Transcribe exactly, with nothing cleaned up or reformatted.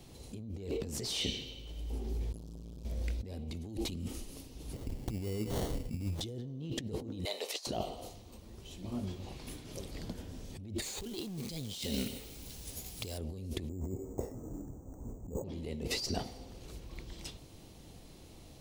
in their possession. They are devoting towards the journey to the Holy Land of Islam with full intention. They are going to visit the Holy Land of Islam.